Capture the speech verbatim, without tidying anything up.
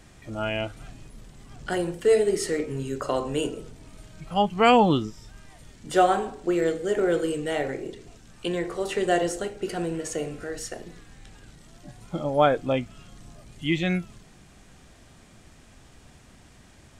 Can I, uh... I am fairly certain you called me. You called Rose. John, we are literally married. In your culture, that is like becoming the same person. What, like... fusion?